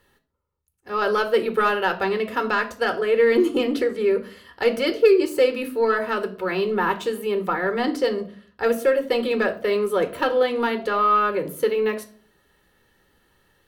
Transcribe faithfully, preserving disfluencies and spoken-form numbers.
Oh, I love that you brought it up. I'm going to come back to that later in the interview. I did hear you say before how the brain matches the environment, and I was sort of thinking about things like cuddling my dog and sitting next